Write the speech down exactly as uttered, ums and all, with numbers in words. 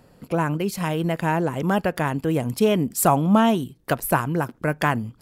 กลางได้ใช้นะคะหลายมาตรการตัวอย่างเช่นสองไม่กับสามหลักประกัน